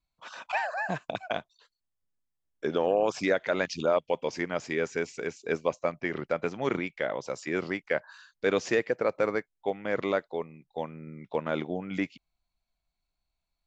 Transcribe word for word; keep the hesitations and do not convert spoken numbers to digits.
No, sí, acá la enchilada potosina sí es, es, es, es bastante irritante, es muy rica, o sea, sí es rica, pero sí hay que tratar de comerla con, con, con algún líquido